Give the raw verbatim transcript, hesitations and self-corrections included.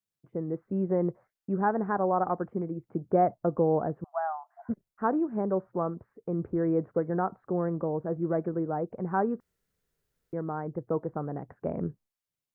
this season. You haven't had a lot of opportunities to get a goal as well. How do you handle slumps in periods where you're not scoring goals as you regularly like, and how do you your mind to focus on the next game?